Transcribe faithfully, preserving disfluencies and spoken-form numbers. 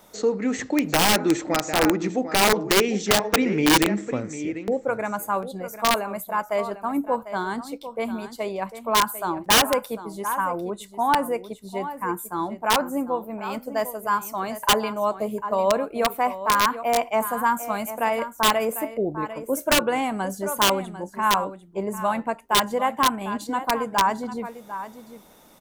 sobre os cuidados com a saúde bucal desde a primeira infância. O programa Saúde na Escola é uma estratégia tão importante que permite aí a articulação das equipes de saúde com as equipes de educação para o desenvolvimento dessas ações ali no território e ofertar é, essas ações pra, para esse público. Os problemas de saúde bucal, eles vão impactar diretamente na qualidade de